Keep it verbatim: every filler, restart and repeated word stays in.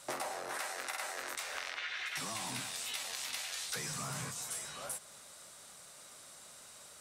Drum, bassline.